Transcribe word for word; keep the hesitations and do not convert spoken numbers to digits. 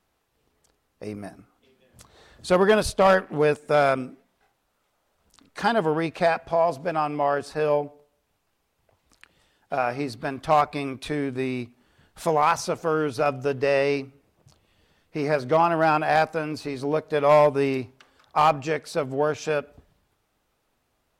Amen. Amen. So we're going to start with um, kind of a recap. Paul's been on Mars Hill. Uh, he's been talking to the philosophers of the day. He has gone around Athens. He's looked at all the objects of worship.